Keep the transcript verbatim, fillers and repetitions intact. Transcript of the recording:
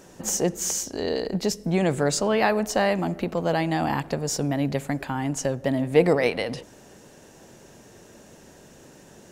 It's, it's uh, just universally, I would say, among people that I know, activists of many different kinds have been invigorated